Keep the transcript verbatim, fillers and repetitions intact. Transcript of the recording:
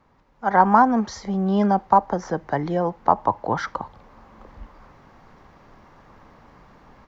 романом свинина папа заболел папа кошка